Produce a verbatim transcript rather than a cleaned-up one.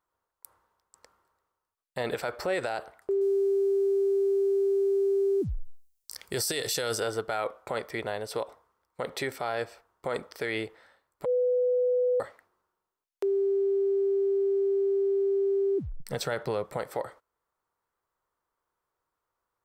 And if I play that, you'll see it shows as about zero point three nine as well. zero point two five, zero point three, zero point four. It's right below zero point four.